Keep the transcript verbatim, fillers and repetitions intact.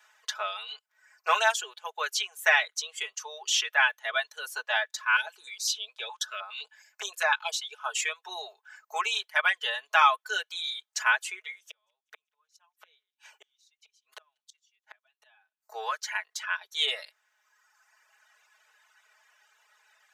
成。农粮署透过竞赛精选出十大台湾特色的茶旅行游程，并在二十一号宣布，鼓励台湾人到各地茶区旅游，并多消费，以实际行动支持台湾的国产茶叶。